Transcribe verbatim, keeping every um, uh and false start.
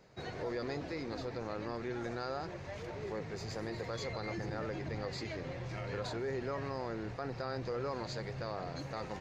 Obviamente, y nosotros al no abrirle nada, pues precisamente para eso, para no generarle que tenga oxígeno. Pero a su vez el horno, el pan estaba dentro del horno, o sea que estaba, estaba